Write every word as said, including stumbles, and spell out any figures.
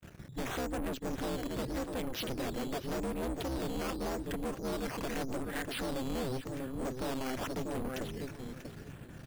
The seven has been told to get things together, but Lady Lincoln did not want to put Lady Cleveland actually meet with their life together.